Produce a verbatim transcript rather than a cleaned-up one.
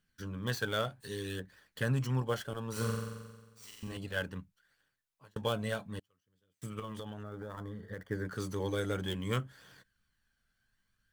düşündüm. Mesela e, kendi Cumhurbaşkanımızın ne girerdim. Acaba ne yapmaya çalışıyor? Mesela son zamanlarda hani herkesin kızdığı olaylar dönüyor.